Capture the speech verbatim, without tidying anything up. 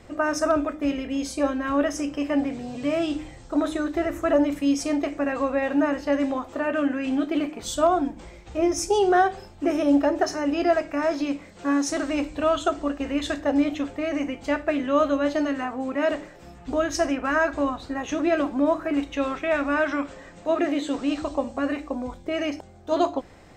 pasaban por televisión, ahora se quejan de Milei, como si ustedes fueran eficientes para gobernar, ya demostraron lo inútiles que son. Encima les encanta salir a la calle a hacer destrozos porque de eso están hechos ustedes, de chapa y lodo, vayan a laburar, bolsa de vagos, la lluvia los moja y les chorrea barro, pobres de sus hijos con padres como ustedes, todos con...